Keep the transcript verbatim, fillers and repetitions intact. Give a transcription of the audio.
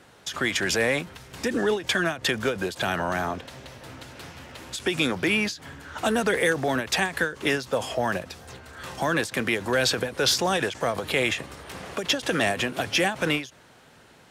creatures, eh? Didn't really turn out too good this time around. Speaking of bees, another airborne attacker is the hornet. Hornets can be aggressive at the slightest provocation, but just imagine a Japanese